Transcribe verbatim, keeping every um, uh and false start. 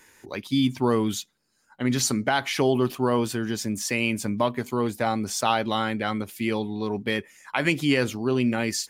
Like he throws, I mean, just some back shoulder throws that are just insane. Some bucket throws down the sideline, down the field a little bit. I think he has really nice